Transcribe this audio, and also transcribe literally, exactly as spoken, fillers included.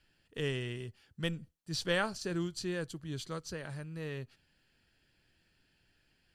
Øh, men desværre ser det ud til, at Tobias Slotsager, han... Øh,